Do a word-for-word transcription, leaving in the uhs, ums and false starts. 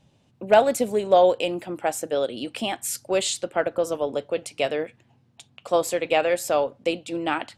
relatively low incompressibility. You can't squish the particles of a liquid together, closer together, so they do not